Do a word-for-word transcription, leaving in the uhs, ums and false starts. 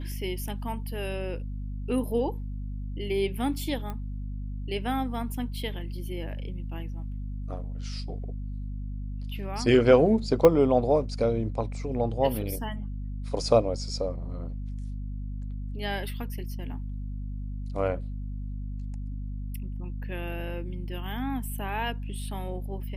c'est cinquante euh, euros les vingt tirs. Hein. Les vingt à vingt-cinq tirs, elle disait euh, Amy par exemple. Ah ouais, chaud. Tu vois? C'est vers où? C'est quoi le- l'endroit? Parce qu'il me parle toujours de l'endroit, La mais. Fursan. Forsan, ouais, c'est ça. Ouais. Il y a- Je crois que c'est le seul. Hein. Ouais. Donc, euh, mine de rien, ça, plus cent euros